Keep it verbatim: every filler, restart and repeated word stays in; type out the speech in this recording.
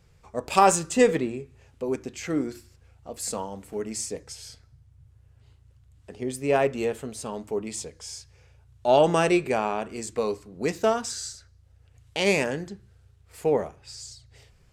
or positivity, but with the truth of Psalm forty-six. And here's the idea from Psalm forty-six. Almighty God is both with us and for us.